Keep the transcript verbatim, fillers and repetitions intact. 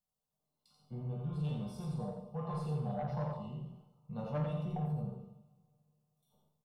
Une douzième saison potentiellement en chantier n'a jamais été confirmée.